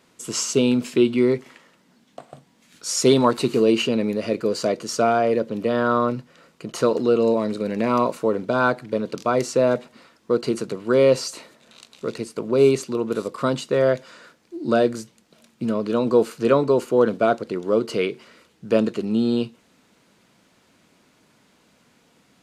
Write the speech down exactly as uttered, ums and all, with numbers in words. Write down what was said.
It's the same figure, same articulation. I mean, the head goes side to side, up and down, can tilt a little, arms going in and out, forward and back, bend at the bicep, rotates at the wrist, rotates at the waist, a little bit of a crunch there. Legs, you know, they don't go they don't go forward and back, but they rotate. Bend at the knee.